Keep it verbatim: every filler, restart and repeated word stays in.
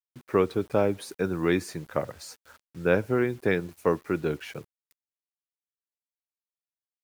prototypes and racing cars, never intended for production.